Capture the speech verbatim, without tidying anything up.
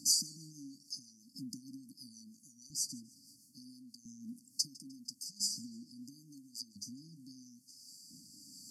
suddenly uh, indicted and arrested and um, taken into custody. And then there was a drill by